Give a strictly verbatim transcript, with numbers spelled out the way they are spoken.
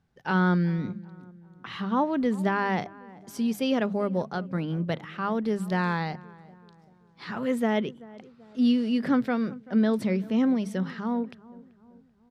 Um, how does that so you say you had a horrible upbringing, but how does that how is that you you come from a military family, so how